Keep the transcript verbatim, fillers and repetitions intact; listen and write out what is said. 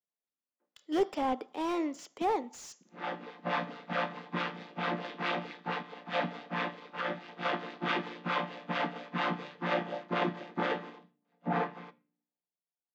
Look at Anne's pants.